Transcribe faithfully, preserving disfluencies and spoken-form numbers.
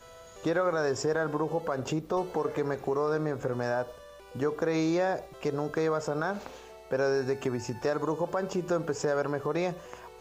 Quiero agradecer al brujo Panchito porque me curó de mi enfermedad. Yo creía que nunca iba a sanar, pero desde que visité al brujo Panchito empecé a ver mejoría.